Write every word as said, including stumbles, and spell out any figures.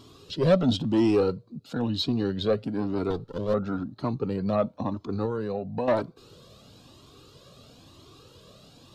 She happens to be a fairly senior executive at a, a larger company, not entrepreneurial, but